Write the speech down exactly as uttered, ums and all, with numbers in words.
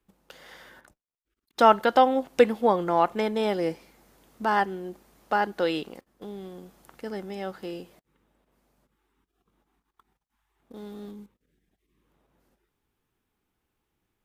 จอห์นก็ต้องเป็นห่วงนอตแน่ๆเลยบ้านบ้านตัวเองอ่ะอืมก็เลยไม่โอเคอืม